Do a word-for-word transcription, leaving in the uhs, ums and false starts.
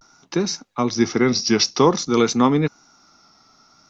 als diferents gestors de les nòmines.